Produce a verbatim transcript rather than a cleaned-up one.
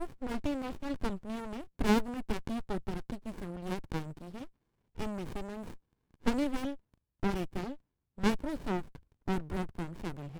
Multi national کمپنیوں نے پریگ میں تحقیق اور ترقی کی سہولیات قائم کی ہے. ان میں Simmons, honey well, Oracle, Microsoft اور براڈ کام شامل ہے.